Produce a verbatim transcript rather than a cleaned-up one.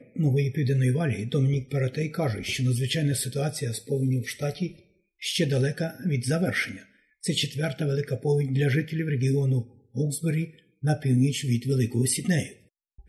Нової Південної Валії Домінік Перотей каже, що надзвичайна ситуація з повінню в штаті ще далека від завершення. Це четверта велика повінь для жителів регіону Гоксбері на північ від Великого Сіднею.